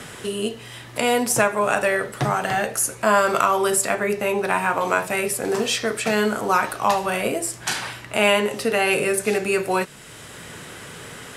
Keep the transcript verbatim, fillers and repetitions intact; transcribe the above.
and several other products. Um, I'll list everything that I have on my face in the description like always. And today is going to be a voice